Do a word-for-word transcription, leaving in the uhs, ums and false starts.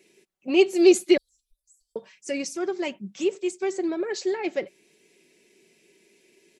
needs me still. So you sort of like give this person mamash life, and